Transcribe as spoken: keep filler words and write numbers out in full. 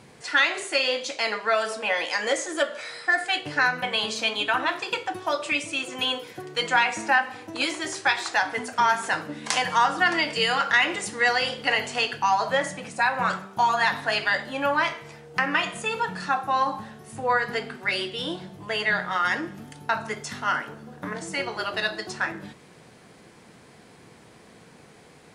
Thyme, sage, and rosemary, and this is a perfect combination. You don't have to get the poultry seasoning, the dry stuff. Use this fresh stuff. It's awesome. And all that I'm going to do, I'm just really going to take all of this because I want all that flavor. You know what? I might save a couple for the gravy later on of the thyme. I'm going to save a little bit of the thyme.